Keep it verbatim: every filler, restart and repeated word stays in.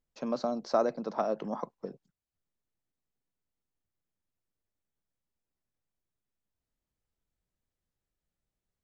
عشان مثلا تساعدك انت تحقق طموحك وكده.